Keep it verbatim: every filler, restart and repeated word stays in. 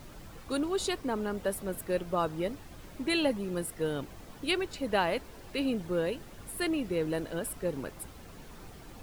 कुनवुह शतھ نمنمتس منٛز کٔر بابیَن دِل لگی منٛز کٲم، ییٚمِچ ہدایت تہنٛدۍ بٲے سنی دیولن ٲس کٔرمٕژ۔